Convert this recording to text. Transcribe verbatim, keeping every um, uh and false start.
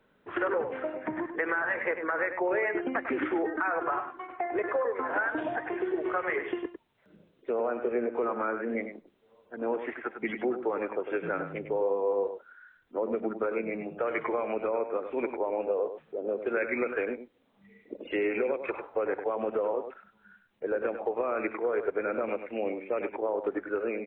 שלום, למערכת מראה כהן הקישור ארבע, לכל מרן הקישור חמש. צהריים טובים לכל המאזינים. אני רואה שקצת בלבול פה, אני חושב שאנשים פה מאוד מבולבלים, אם מותר לקרוא מודעות או אסור לקרוא מודעות. אני רוצה להגיד לכם שלא רק שחובה לקרוא מודעות, אלא גם חובה לקרוא את הבן אדם עצמו, אם אפשר לקרוא אותו בגזרים,